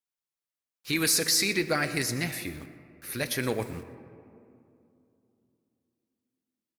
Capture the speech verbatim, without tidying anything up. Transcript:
He was succeeded by his nephew, Fletcher Norton.